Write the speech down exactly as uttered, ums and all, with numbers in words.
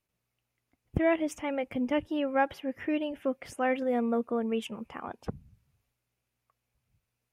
Throughout his time at Kentucky, Rupp's recruiting focused largely on local and regional talent.